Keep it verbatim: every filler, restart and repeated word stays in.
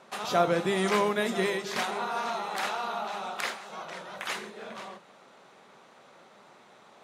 شب دیوونه یه شب